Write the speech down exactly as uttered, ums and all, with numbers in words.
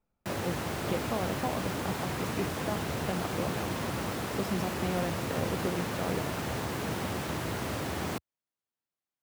och företag att faktiskt lyfta den här frågan. Så som sagt, ni gör ett otroligt bra jobb.